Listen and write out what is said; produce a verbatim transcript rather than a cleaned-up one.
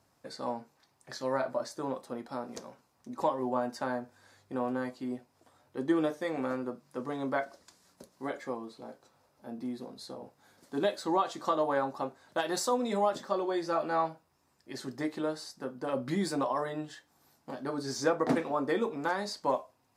So it's alright, but it's still not twenty pounds, you know. You can't rewind time, you know. Nike, they're doing their thing, man. They're, they're bringing back retros, like, and these ones. So the next Huarache colorway I'm coming, like, there's so many Huarache colorways out now, it's ridiculous. The, the abusing the orange, like, there was this zebra print one, they look nice, but